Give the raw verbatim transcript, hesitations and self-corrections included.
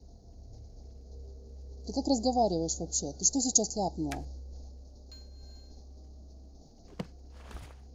Ты как разговариваешь вообще? Ты что сейчас ляпнула?